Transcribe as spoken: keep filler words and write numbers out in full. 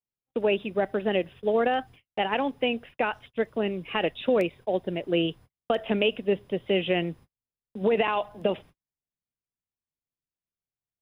the way he represented Florida, that I don't think Scott Strickland had a choice ultimately but to make this decision without the